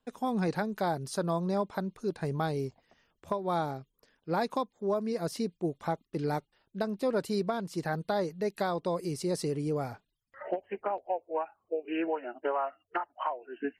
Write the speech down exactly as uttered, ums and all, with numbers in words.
เรียกร้องให้ทางการสนองแนวพันธุ์พืชให้ใหม่เพราะว่าหลายครอบครัวมีอาชีพปลูกผักเป็นหลักดังเจ้าหน้าที่บ้านสีฐานใต้ได้กล่าวต่อเอเชียเสรีว่าหกสิบเก้าครอบครัวโอเคบ่หยังแต่ว่าน้ำเข้าซื่อ